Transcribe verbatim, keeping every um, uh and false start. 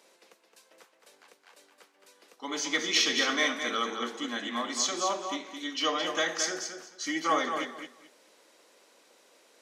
Come si capisce chiaramente dalla copertina di Maurizio Dotti, il giovane Tex si ritrova in